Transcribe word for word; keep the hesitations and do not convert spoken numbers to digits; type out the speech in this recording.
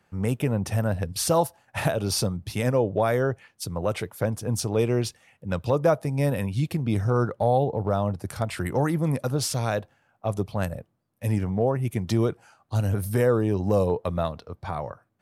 make an antenna himself out of some piano wire, some electric fence insulators, and then plug that thing in, and he can be heard all around the country or even the other side of the planet. And even more, he can do it on a very low amount of power.